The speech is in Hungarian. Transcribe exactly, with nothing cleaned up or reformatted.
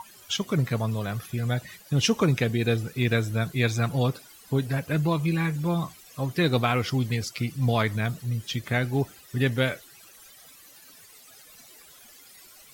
sokkal inkább a Nolan filmek, én sokkal inkább érez, érezdem, érzem ott, hogy de hát ebben a világban, ahol tényleg a város úgy néz ki majdnem, mint Chicago, hogy ebbe